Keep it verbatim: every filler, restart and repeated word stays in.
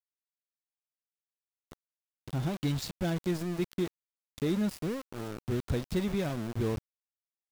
Aha, gençlik merkezindeki şey nasıl? Böyle kaliteli bir yer mi? Bir ortam?